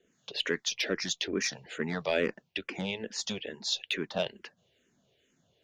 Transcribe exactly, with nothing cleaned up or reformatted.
District charges tuition for nearby Duquesne students to attend.